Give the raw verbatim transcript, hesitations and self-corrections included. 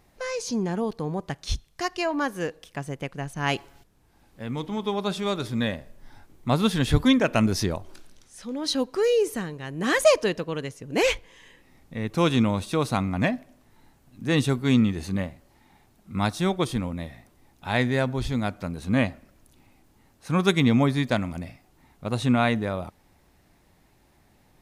配師になろうと思ったきっかけをまず聞かせてください。えもともと私はですね、松戸市の職員だったんですよ。その職員さんがなぜというところですよね。えー、当時の市長さんがね、全職員にですね、町おこしのね、アイデア募集があったんですね。その時に思いついたのがね、私のアイデアは、